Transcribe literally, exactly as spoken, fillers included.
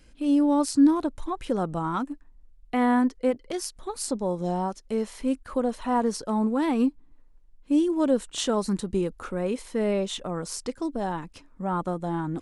He was not a popular bug, and it is possible that if he could have had his own way, he would have chosen to be a crayfish or a stickleback rather than